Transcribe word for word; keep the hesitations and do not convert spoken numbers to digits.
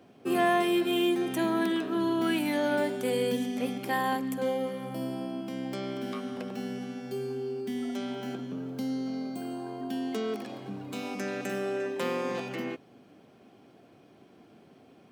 E hai vinto il buio del peccato.